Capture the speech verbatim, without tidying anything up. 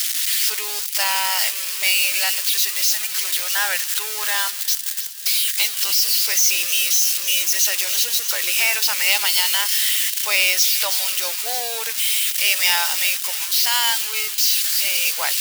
fruta, me, la nutricionista me incluyó una verdura. Entonces pues sí, mis, mis desayunos son súper ligeros. A media mañana pues tomo un yogur, eh, me, me como un sándwich, eh, igual.